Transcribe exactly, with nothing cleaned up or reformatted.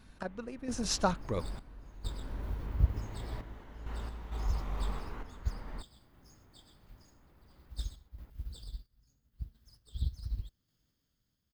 I believe he's a stockbroker.